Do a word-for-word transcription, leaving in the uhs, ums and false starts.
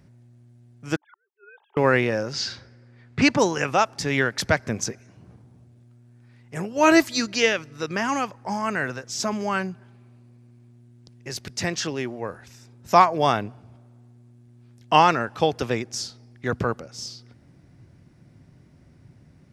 The story is, people live up to your expectancy. And what if you give the amount of honor that someone is potentially worth? Thought one, honor cultivates your purpose.